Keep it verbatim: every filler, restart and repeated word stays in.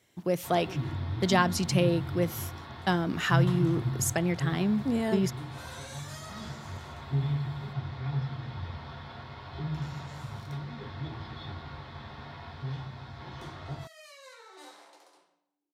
with like the jobs you take, with um, how you spend your time. Yeah. You